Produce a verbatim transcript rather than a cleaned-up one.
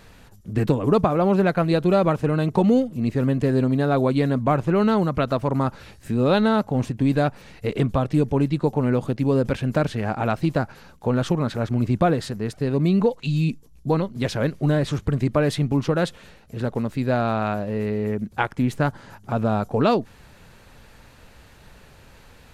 de toda Europa. Hablamos de la candidatura Barcelona en Comú, inicialmente denominada Guayen Barcelona, una plataforma ciudadana constituida eh, en partido político con el objetivo de presentarse a, a la cita con las urnas a las municipales de este domingo y, bueno, ya saben, una de sus principales impulsoras es la conocida eh, activista Ada Colau.